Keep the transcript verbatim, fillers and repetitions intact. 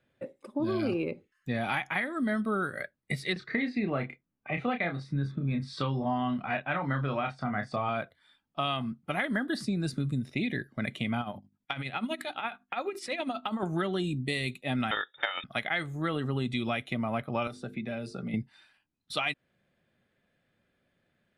Totally. Yeah, yeah I, I remember, it's it's crazy, like, I feel like I haven't seen this movie in so long. I, I don't remember the last time I saw it. Um, but I remember seeing this movie in the theater when it came out. I mean, I'm like, a, I, I would say I'm a, I'm a really big M. Night. Like, I really, really do like him. I like a lot of stuff he does. I mean, so I